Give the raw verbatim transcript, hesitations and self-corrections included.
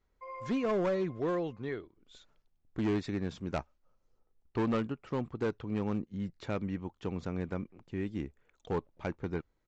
브이오에이 World News. 브이오에이 세계 뉴스입니다. 도널드 트럼프 대통령은 이 차 미북 정상회담 계획이 곧 발표될